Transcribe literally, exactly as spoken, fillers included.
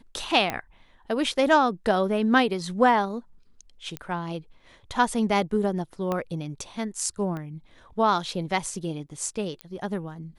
care! I wish they'd all go. They might as well," she cried, tossing that boot on the floor in intense scorn, while she investigated the state of the other one.